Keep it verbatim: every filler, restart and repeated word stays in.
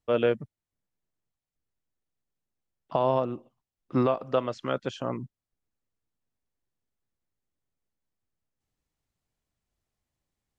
غالبا. اه ل- لا، ده ما سمعتش عنه.